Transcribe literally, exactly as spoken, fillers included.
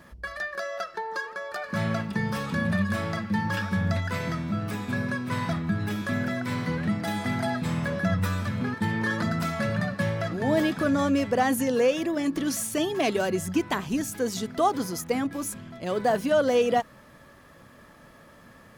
O único nome brasileiro entre os cem melhores guitarristas de todos os tempos é o da violeira